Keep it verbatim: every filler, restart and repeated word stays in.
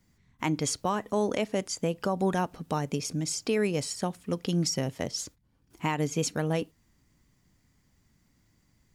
And despite all efforts, they're gobbled up by this mysterious, soft-looking surface. How does this relate